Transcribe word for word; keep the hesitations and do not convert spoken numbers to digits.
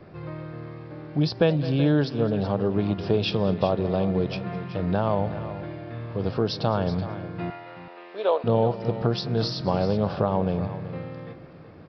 We spend years learning how to read facial and body language, and now, for the first time, we don't know if the person is smiling or frowning.